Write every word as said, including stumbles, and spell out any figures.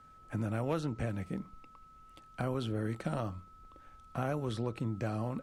And then I wasn't panicking. I was very calm. I was looking down